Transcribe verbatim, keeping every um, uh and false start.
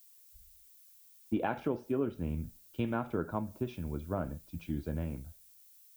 The actual Steelers name came after a competition was run to choose a name.